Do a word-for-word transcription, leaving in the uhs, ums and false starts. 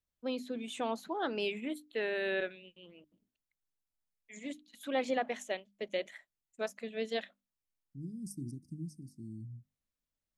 trouver une solution en soi, mais juste, euh, juste soulager la personne, peut-être. Tu vois ce que je veux dire? Oui, c'est exactement ça. C'est